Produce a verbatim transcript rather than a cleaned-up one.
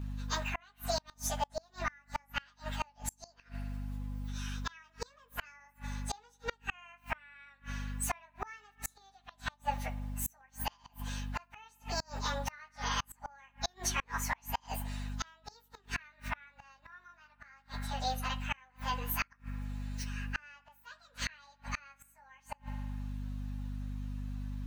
and corrects the image to the D N A molecules that encode its genome. Now, in human cells, damage can occur from sort of one of two different types of sources. The first being endogenous or internal sources, and these can come from the normal metabolic activities that occur within the cell. Uh, the second type of source of